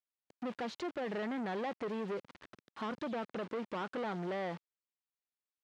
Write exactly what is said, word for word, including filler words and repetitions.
நீ கஷ்டப்படுறன்னு நல்லா தெரியுது. ஆர்த்தோ டாக்டரை போய் பார்க்கலாம்ல.